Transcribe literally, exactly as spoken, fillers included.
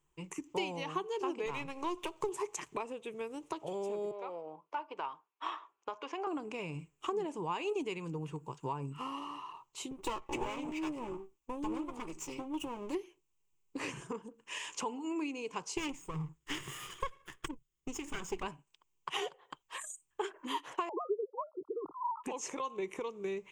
그때 어, 이제 하늘에서 딱이다. 내리는 거 조금 살짝 마셔주면은 딱 좋지 않을까? 어, 딱이다. 나 또 생각난 게 하늘에서 와인이 내리면 너무 좋을 것 같아. 와인. 진짜 와인 너무 행복하겠지. 너무 좋은데? 전 국민이 다 취해 있어. 이십사 시간. 어 그렇네 그렇네.